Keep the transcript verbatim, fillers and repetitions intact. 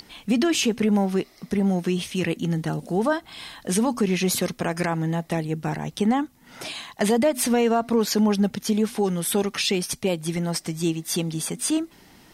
Ведущая прямого, прямого эфира Инна Долгова, звукорежиссер программы Наталья Баракина. Задать свои вопросы можно по телефону сорок шесть пять девяносто девять семьдесят семь